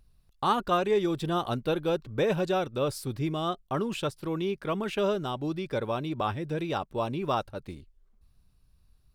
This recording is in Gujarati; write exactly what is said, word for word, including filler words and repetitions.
આ કાર્યયોજના અંતર્ગત બે હજાર દસ સુધીમાં અણુશસ્ત્રોની ક્રમશઃ નાબૂદી કરવાની બાંહેધરી આપવાની વાત હતી.